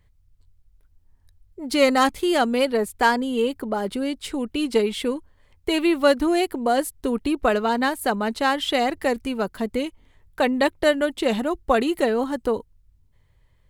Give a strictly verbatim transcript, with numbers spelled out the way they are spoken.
જેનાથી અમે રસ્તાની એક બાજુએ છૂટી જઈશું તેવી વધુ એક બસ તૂટી પડવાના સમાચાર શેર કરતી વખતે કંડક્ટરનો ચહેરો પડી ગયો હતો.